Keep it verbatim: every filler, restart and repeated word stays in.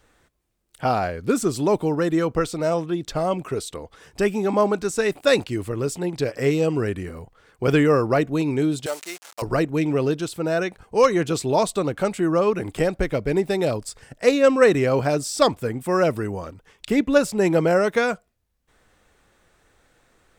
Hi, this is local radio personality Tom Crystal, taking a moment to say thank you for listening to A M Radio. Whether you're a right-wing news junkie, a right-wing religious fanatic, or you're just lost on a country road and can't pick up anything else, A M Radio has something for everyone. Keep listening, America!